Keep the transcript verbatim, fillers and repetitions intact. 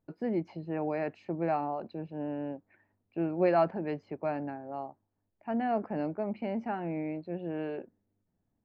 我自己其实我也吃不了，就是就是味道特别奇怪的奶酪，它那个可能更偏向于就是